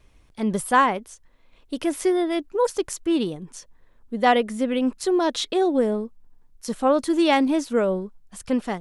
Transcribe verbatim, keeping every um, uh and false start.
And besides, he considered it most expedient, without exhibiting too much ill will, to follow to the end his role as confessor.